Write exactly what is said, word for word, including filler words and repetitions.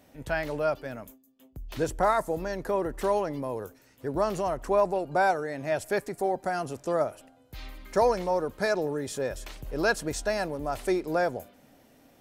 tangled up in them. This powerful Minn Kota trolling motor, it runs on a twelve volt battery and has fifty-four pounds of thrust. Trolling motor pedal recess. It lets me stand with my feet level.